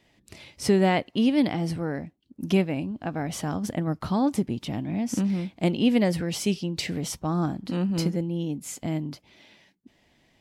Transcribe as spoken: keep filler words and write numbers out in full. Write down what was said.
So that even as we're giving of ourselves and we're called to be generous, mm-hmm. and even as we're seeking to respond mm-hmm. to the needs and